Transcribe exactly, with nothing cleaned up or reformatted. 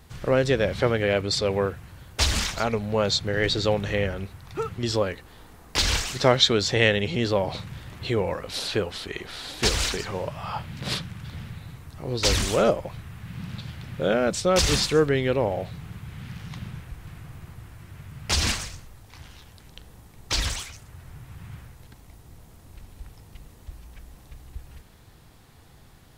I reminds me of that Family Guy episode where Adam West marries his own hand. He's like, he talks to his hand and he's all, "You are a filthy, filthy whore." I was like, well, that's not disturbing at all.